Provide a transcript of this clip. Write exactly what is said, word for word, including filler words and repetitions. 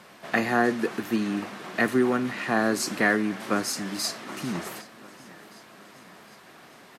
I had the everyone has Gary Busey's teeth.